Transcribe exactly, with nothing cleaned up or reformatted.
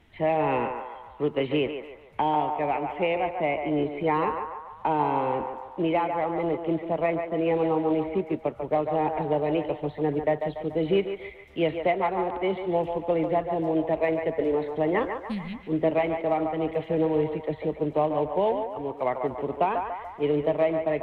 s'ha protegit. El que vam fer va ser iniciar, mirar realment quins terrenys teníem en el municipi per poder-los esdevenir que fossin habitatges protegits, i estem ara mateix molt focalitzats en un terreny que tenim a Esclanyà, un terreny que vam tenir que fer una modificació puntual del P O M, amb el que va comportar. Era un terreny per